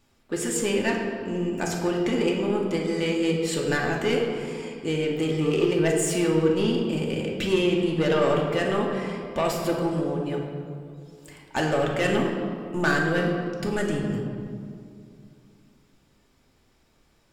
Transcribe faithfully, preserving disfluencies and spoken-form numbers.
Questa sera mh, ascolteremo delle sonate, eh, delle elevazioni, eh, pieni per organo, post comunio. All'organo Manuel Tomadin.